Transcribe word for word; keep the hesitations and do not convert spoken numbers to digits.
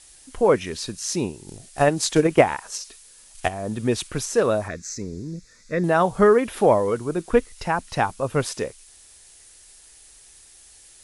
Porges had seen, and stood aghast, and Miss Priscilla had seen, and now hurried forward with a quick tap-tap of her stick.